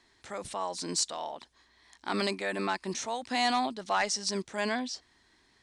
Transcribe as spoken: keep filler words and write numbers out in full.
profiles installed. I'm going to go to my control panel, devices and printers,